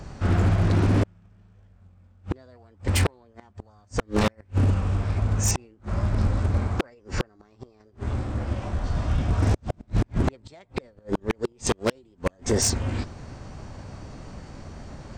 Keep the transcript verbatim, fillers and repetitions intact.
Another one patrolling that blossom there. See, right in front of my hand. The objective of releasing ladybugs is